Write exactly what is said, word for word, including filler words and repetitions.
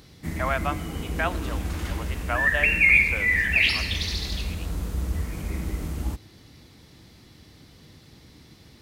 However, he felt ill and was invalidated from service as unfit for duty.